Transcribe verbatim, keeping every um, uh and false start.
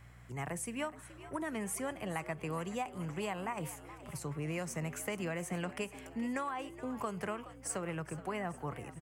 Recibió una mención en la categoría In Real Life por sus videos en exteriores en los que no hay un control sobre lo que pueda ocurrir.